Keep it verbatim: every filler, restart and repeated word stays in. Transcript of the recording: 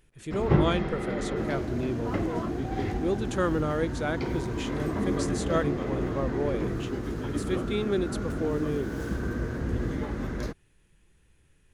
If you don't mind, Professor, Captain Nemo, we'll determine our exact position and fix the starting point of our voyage. It's fifteen minutes before noon.